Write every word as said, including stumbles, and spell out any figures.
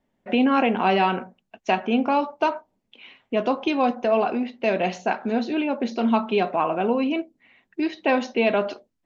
webinaarin ajan chatin kautta. Ja toki voitte olla yhteydessä myös yliopiston hakijapalveluihin. Yhteystiedot